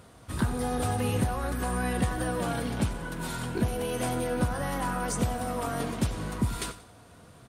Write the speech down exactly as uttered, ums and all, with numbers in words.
I'm gonna be the one for another one. Maybe then you'll know that I was never one.